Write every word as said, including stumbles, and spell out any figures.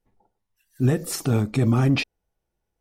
Letzter Gemeinschaftssitz